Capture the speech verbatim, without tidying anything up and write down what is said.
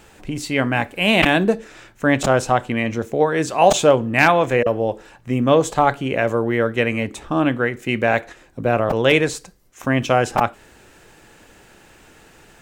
P C or Mac, and Franchise Hockey Manager four is also now available. The most hockey ever. We are getting a ton of great feedback about our latest Franchise Hockey.